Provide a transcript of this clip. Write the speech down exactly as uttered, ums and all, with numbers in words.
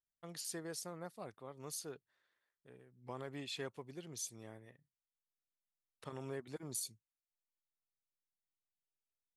Hangisi seviyesinde ne fark var? Nasıl e, bana bir şey yapabilir misin yani? Tanımlayabilir misin?